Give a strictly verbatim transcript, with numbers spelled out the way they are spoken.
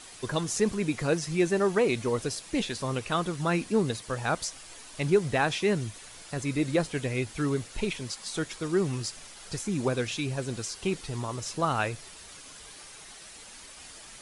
will come simply because he is in a rage or suspicious on account of my illness, perhaps, and he'll dash in, as he did yesterday, through impatience to search the rooms, to see whether she hasn't escaped him on the sly.